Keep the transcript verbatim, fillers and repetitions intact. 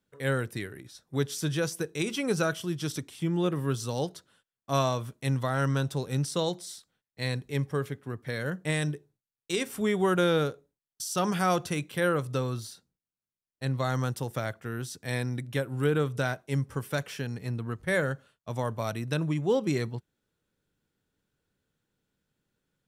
error theories, which suggest that aging is actually just a cumulative result of environmental insults and imperfect repair. And if we were to somehow take care of those environmental factors and get rid of that imperfection in the repair of our body, then we will be able